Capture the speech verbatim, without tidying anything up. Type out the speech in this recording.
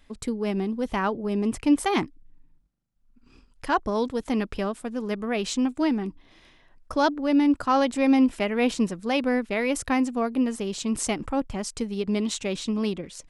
to women without women's consent, coupled with an appeal for the liberation of women. Club women, college women, federations of labor, various kinds of organizations sent protests to the administration leaders.